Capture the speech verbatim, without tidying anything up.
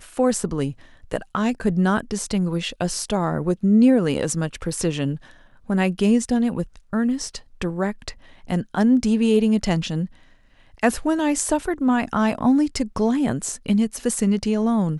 forcibly that I could not distinguish a star with nearly as much precision when I gazed on it with earnest, direct, and undeviating attention, as when I suffered my eye only to glance in its vicinity alone.